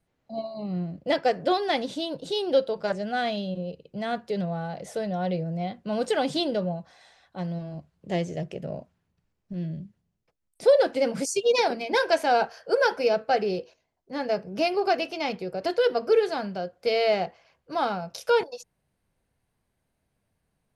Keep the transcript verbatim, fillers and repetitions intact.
うん、なんかどんなに頻、頻度とかじゃないなっていうのはそういうのあるよね。まあ、もちろん頻度もあの大事だけど、うん、そういうのってでも不思議だよね。なんかさ、うまくやっぱりなんだ言語化できないというか、例えばグルさんだってまあ期間に